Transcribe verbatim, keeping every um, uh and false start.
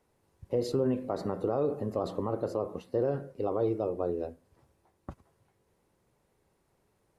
És l'únic pas natural entre les comarques de la Costera i la Vall d'Albaida.